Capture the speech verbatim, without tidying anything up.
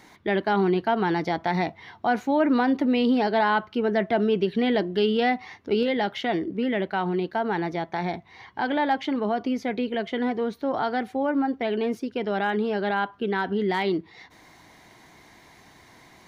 लड़का होने का माना जाता है। और फोर मंथ में ही अगर आपकी मतलब टम्मी दिखने लग गई है तो ये लक्षण भी लड़का होने का माना जाता है। अगला लक्षण बहुत ही सटीक लक्षण है दोस्तों, अगर फोर मंथ प्रेगनेंसी के दौरान ही अगर आपकी नाभि लाइन